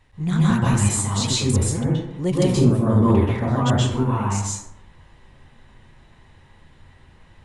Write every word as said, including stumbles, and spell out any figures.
Not, Not by myself, she whispered, lifting for a moment her large blue eyes.